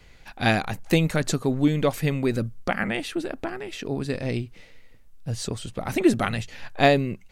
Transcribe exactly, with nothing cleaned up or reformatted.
Uh, I think I took a wound off him with a banish. Was it a banish or was it a a sorcerer's blade? I think it was a banish. Um,